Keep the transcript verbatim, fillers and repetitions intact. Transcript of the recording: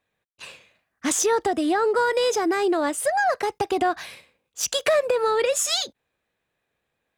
足音でよん号ねじゃないのはすぐ分かったけど、指揮官でも嬉しい。